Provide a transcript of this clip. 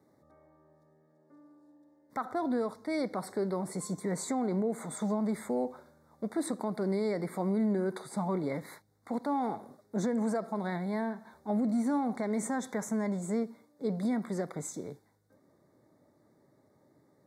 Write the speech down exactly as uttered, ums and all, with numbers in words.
Par peur de heurter, parce que dans ces situations, les mots font souvent défaut, on peut se cantonner à des formules neutres sans relief. Pourtant, je ne vous apprendrai rien en vous disant qu'un message personnalisé est bien plus apprécié.